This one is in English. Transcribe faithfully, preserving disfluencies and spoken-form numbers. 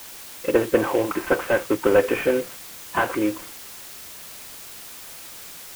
It has been home to successful politicians, athletes,